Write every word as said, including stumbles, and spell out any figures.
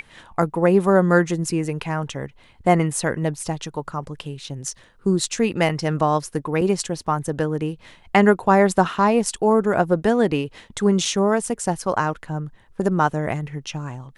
or graver emergency is encountered than in certain obstetrical complications, whose treatment involves the greatest responsibility and requires the highest order of ability to ensure a successful outcome for the mother and her child.